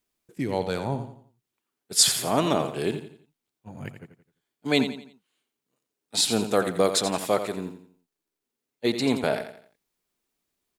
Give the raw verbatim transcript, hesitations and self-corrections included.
with you all day long. It's fun though, dude. I don't like it. I mean, I spend thirty bucks on a fucking eighteen pack.